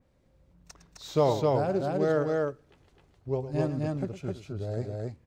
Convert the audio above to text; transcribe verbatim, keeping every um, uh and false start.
So, so that is that where, where we'll end, end the pictures, the pictures today. today.